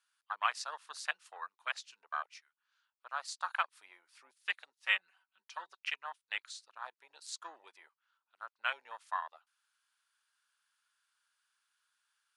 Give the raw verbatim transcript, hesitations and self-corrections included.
I myself was sent for and questioned about you, but I stuck up for you through thick and thin and told the chinovniks that I had been at school with you and had known your father.